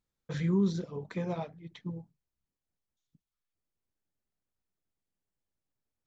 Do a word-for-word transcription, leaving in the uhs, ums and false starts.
فيوز او كده على اليوتيوب.